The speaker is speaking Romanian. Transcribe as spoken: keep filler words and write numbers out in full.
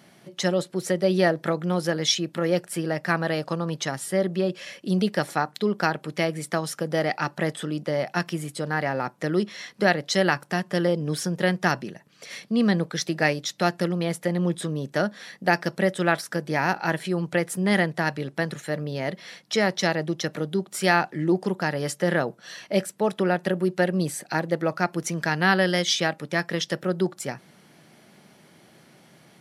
Celor spuse de el, prognozele și proiecțiile Camerei Economice a Serbiei indică faptul că ar putea exista o scădere a prețului de achiziționare a laptelui, deoarece lactatele nu sunt rentabile. Nimeni nu câștigă aici, toată lumea este nemulțumită. Dacă prețul ar scădea, ar fi un preț nerentabil pentru fermieri, ceea ce ar reduce producția, lucru care este rău. Exportul ar trebui permis, ar debloca puțin canalele și ar putea crește producția.